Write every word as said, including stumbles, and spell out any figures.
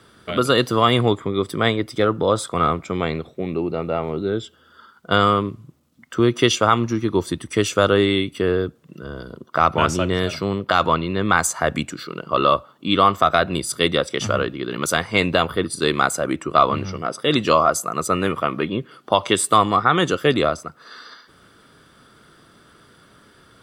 بذار اتفاقا این حکم گفتی من یه تیکر رو باز کنم چون من این خونده بودم در موردش. توی کشور همونجور که گفتی تو کشورهایی که قوانینشون قوانین مذهبی توشونه، حالا ایران فقط نیست، خیلی از کشورهای دیگه داریم، مثلا هند هم خیلی چیزای مذهبی تو قوانینشون هست، خیلی جا هستن، اصلا نمیخوایم بگیم، پاکستان ما همه جا خیلی هستن.